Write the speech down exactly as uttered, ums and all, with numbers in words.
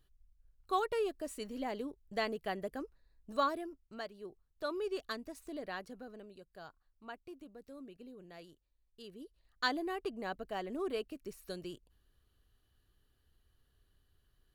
కోట యొక్క శిథిలాలు, దాని కందకం, ద్వారం మరియు తొమ్మిది అంతస్తుల రాజభవనం యొక్క మట్టి దిబ్బతో మిగిలి ఉన్నాయి, ఇవి అలనాటి జ్ఞాపకాలను రేకెత్తిస్తుంది.